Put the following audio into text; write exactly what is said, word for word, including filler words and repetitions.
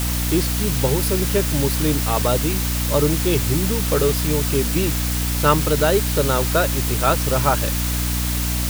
इसकी बहुसंख्यक मुस्लिम आबादी और उनके हिंदू पड़ोसियों के बीच सांप्रदायिक तनाव का इतिहास रहा है।